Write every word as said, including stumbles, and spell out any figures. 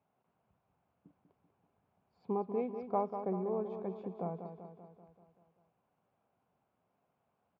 смотреть сказка елочка читать